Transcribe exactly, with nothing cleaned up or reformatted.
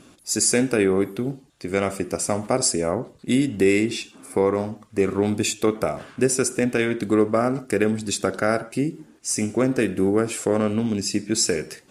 sessenta e oito tiveram afetação parcial e dez foram derrumbes total. Dessas setenta e oito global, queremos destacar que cinquenta e duas foram no município sede.